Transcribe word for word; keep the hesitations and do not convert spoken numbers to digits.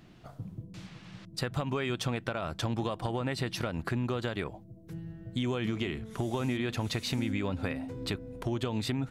재판부의 요청에 따라 정부가 법원에 제출한 근거 자료. 이월 육일 보건의료정책심의위원회, 즉 보정심